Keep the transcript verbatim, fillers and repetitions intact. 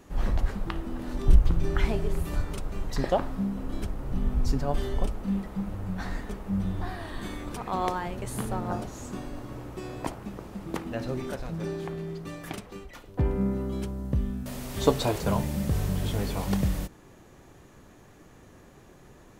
알겠어. 진짜? 진짜 하고 싶을 걸? 어, 알겠어. 알았어. 내가 저기까지 한 대로 줘. 수업 잘 들어. 조심히 들어.